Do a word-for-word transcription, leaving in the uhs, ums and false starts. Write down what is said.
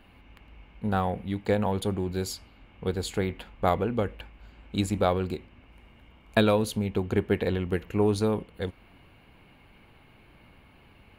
Now you can also do this with a straight barbell, but easy barbell allows me to grip it a little bit closer.